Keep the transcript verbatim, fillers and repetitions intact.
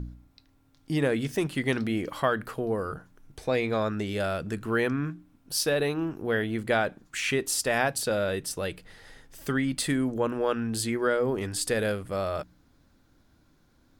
you know, you think you're going to be hardcore playing on the uh, the Grim setting where you've got shit stats. Uh, it's like three two one one zero instead of uh,